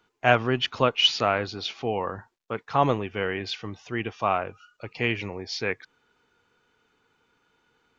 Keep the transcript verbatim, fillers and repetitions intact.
Average clutch size is four, but commonly varies from three to five, occasionally six.